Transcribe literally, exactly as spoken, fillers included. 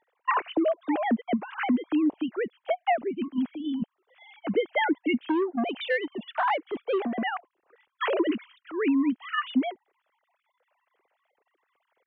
actual plans and behind-the-scenes secrets to everything E C E. If this sounds good to you, make sure to subscribe to stay in the know. I am an extremely passionate